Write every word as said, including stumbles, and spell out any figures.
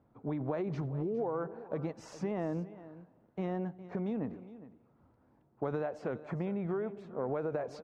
We wage war against sin in community. Whether that's a community group or whether that's